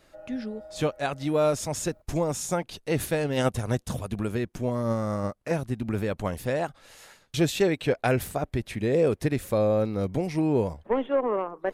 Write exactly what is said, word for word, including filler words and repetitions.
du jour. Sur R D W A cent sept virgule cinq F M et internet w w w point r d w a point f r. Je suis avec Alpha Pétulet au téléphone. Bonjour. Bonjour.